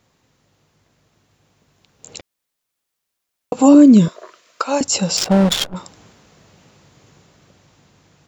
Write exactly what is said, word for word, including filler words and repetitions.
ваня катя саша